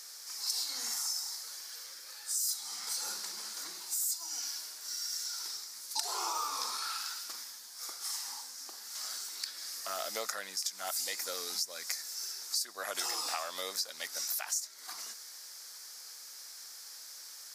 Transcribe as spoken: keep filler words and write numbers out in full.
Uh, Amilcar needs to not make those, like, super Hadouken power moves and make them fast.